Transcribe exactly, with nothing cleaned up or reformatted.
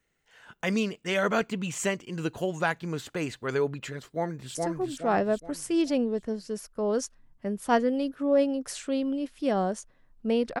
I mean, they are about to be sent into the cold vacuum of space where they will be transformed into swarm. The driver proceeding with his discourse and suddenly growing extremely fierce, made